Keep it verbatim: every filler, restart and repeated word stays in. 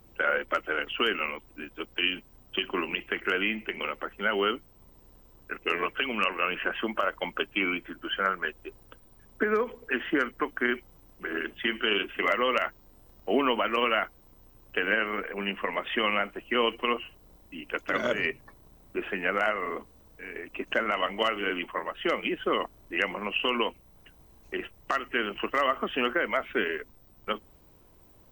o sea, de parte del suelo, ¿no? Yo estoy, soy columnista de Clarín, tengo una página web, pero no tengo una organización para competir institucionalmente. Pero es cierto que eh, siempre se valora, o uno valora tener una información antes que otros y tratar claro. de, de señalar eh, que está en la vanguardia de la información. Y eso, digamos, no solo es parte de nuestro trabajo, sino que además eh, no,